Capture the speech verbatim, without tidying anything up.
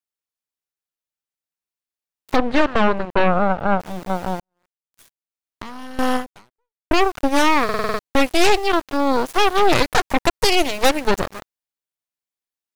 전지현 나오는 거. 아, 아, 아, 아. 그럼 그냥 외계인이어도 서로 일단 바깥들이 인간인 거잖아.